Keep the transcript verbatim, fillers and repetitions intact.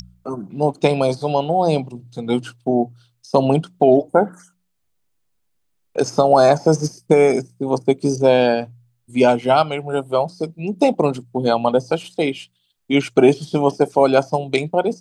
Não tem mais uma, não lembro, entendeu? Tipo, são muito poucas. São essas, e se, se você quiser viajar mesmo de avião, você não tem para onde correr, é uma dessas três. E os preços, se você for olhar, são bem parecidos.